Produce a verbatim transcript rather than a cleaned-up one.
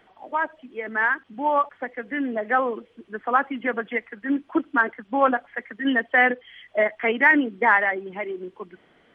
واتی ئێمە بۆ قسەکردن لەگەڵ دەسەڵاتی جێبەجێکردن کورتمان کرد بۆ لە قسەکردن لەسەر قەیرانی دارایی هەرێمی کوردستان